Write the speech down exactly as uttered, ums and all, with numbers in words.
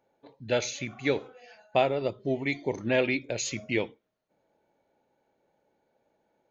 d'Escipió, pare de Publi Corneli Escipió.